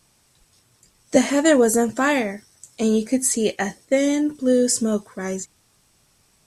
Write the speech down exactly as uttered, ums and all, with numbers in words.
The heather was on fire, and you could see a thin blue smoke rising.